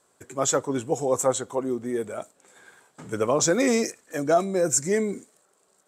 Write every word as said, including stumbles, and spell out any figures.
את מה שהקדוש ברוך הוא רצה שכל יהודי ידע. ודבר שני, הם גם מייצגים